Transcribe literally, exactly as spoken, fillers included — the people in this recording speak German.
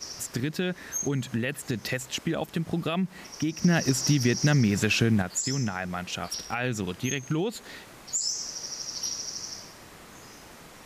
Das dritte und letzte Testspiel auf dem Programm. Gegner ist die vietnamesische Nationalmannschaft. Also direkt los.